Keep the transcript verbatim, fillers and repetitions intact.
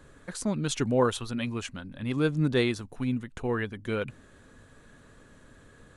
Excellent Mister Morris was an Englishman, and he lived in the days of Queen Victoria the Good.